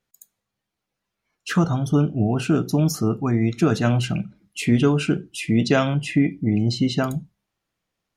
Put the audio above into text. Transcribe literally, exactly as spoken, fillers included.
车塘村吴氏宗祠位于浙江省衢州市衢江区云溪乡。